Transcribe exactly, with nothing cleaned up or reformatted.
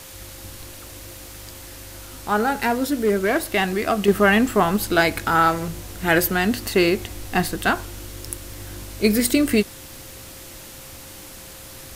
Online abusive behaviors can be of different forms like um, harassment, threat, et cetera. Existing features